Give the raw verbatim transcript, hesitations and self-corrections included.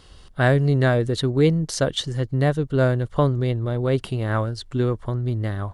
I only know that a wind such as had never blown upon me in my waking hours blew upon me now.